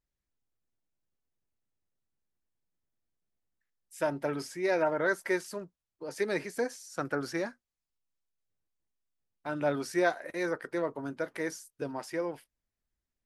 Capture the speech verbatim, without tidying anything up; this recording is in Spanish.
Santa Lucía, la verdad es que es un, ¿así me dijiste? ¿Santa Lucía? Andalucía es lo que te iba a comentar, que es demasiado